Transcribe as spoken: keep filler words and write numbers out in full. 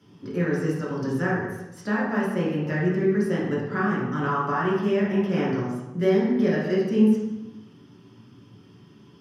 irresistible desserts. Start by saving thirty-three percent with Prime on all body care and candles. Then get a fifteen